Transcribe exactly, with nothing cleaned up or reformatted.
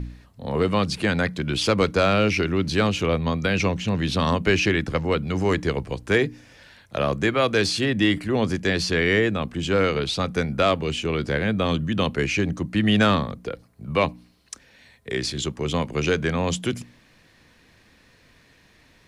ont revendiqué un acte de sabotage. L'audience sur la demande d'injonction visant à empêcher les travaux a de nouveau été reportée. Alors, des barres d'acier et des clous ont été insérés dans plusieurs centaines d'arbres sur le terrain dans le but d'empêcher une coupe imminente. Bon. Et ces opposants au projet dénoncent toutes